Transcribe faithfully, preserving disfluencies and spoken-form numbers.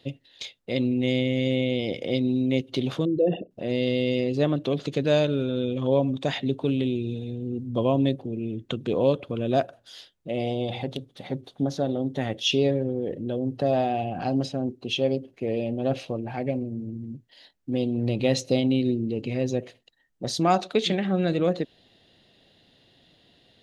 ان ان التليفون ده آه، زي ما انت قلت كده، ال- هو متاح لكل البرامج والتطبيقات ولا لا. آه، حتة حتة مثلا لو انت هتشير، لو انت عايز مثلا تشارك آه، ملف ولا حاجة من من جهاز تاني لجهازك. بس ما اعتقدش ان احنا قلنا دلوقتي